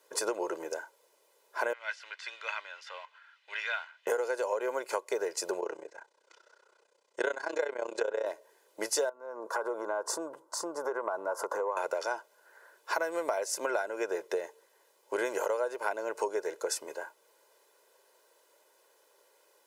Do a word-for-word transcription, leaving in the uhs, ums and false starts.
지도 모릅니다. 하나님의 말씀을 증거하면서 우리가 여러 가지 어려움을 겪게 될지도 모릅니다. 이런 한가위 명절에 믿지 않는 가족이나 친, 친지들을 만나서 대화하다가 하나님의 말씀을 나누게 될 때 우리는 여러 가지 반응을 보게 될 것입니다.